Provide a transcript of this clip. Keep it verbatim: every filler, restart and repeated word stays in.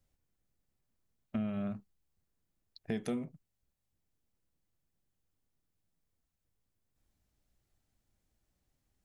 Ừ, thì tôi.